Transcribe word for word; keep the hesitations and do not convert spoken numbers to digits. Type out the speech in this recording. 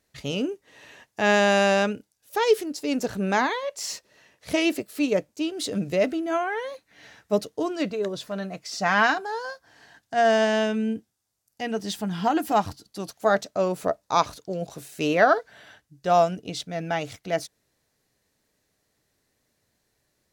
ging. Uh, vijfentwintig maart geef ik via Teams een webinar, wat onderdeel is van een examen. Um, en dat is van half acht tot kwart over acht ongeveer. Dan is met mij gekletst.